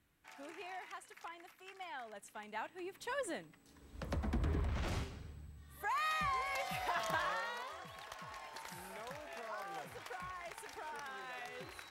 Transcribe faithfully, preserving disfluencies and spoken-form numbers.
Who here has to find the female? Let's find out who you've chosen. Frank! No problem. Oh, surprise, surprise.